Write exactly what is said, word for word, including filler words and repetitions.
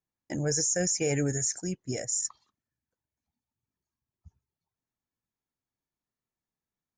and was associated with Asclepius.